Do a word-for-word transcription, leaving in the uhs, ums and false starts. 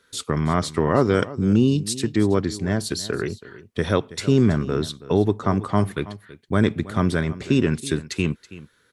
Scrum Master or other needs to do what is necessary to help team members overcome conflict when it becomes an impedance to the team.